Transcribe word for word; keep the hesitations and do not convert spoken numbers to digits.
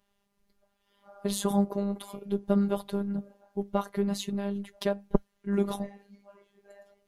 Elle se rencontre de Pemberton au parc national du Cap Le Grand.